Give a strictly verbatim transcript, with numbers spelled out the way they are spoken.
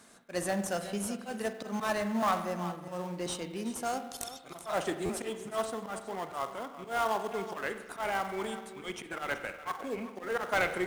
Prezență fizică, drept urmare nu avem vorum de ședință. În afara ședinței vreau să vă mai spun o dată, noi am avut un coleg care a murit, noi cei de la Reper. Acum, colega care ar trebui